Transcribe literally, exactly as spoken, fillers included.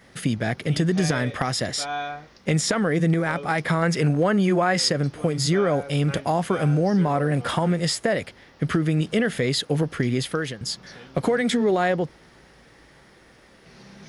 feedback into the design process. In summary, the new app icons in One U I seven point oh aim to offer a more modern and calming aesthetic, improving the interface over previous versions. According to reliable